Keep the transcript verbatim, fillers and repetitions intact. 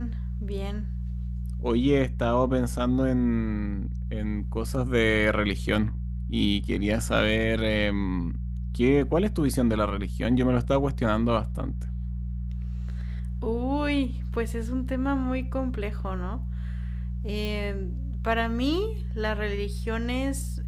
Bien. Oye, he estado pensando en, en cosas de religión y quería saber em, qué, ¿cuál es tu visión de la religión? Yo me lo estaba cuestionando bastante. Uy, pues es un tema muy complejo, ¿no? Eh, para mí, la religión es